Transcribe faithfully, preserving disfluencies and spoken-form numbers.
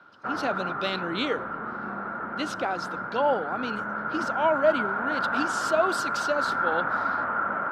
he's having a banner year. This guy's the goal. I mean, he's already rich. He's so successful.